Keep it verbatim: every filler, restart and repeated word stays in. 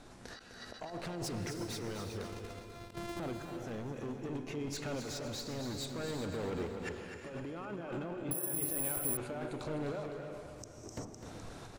All kinds of drips around here. Not a good thing. It indicates kind of a substandard spraying ability. But beyond that, nobody did anything after the fact to clean it up.